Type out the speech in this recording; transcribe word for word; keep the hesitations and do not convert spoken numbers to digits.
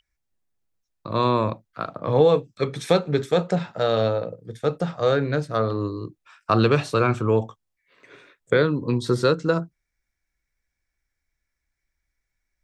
اه هو بتفت... بتفتح آه بتفتح آه الناس على ال... على اللي بيحصل يعني في الواقع. فاهم المسلسلات لا.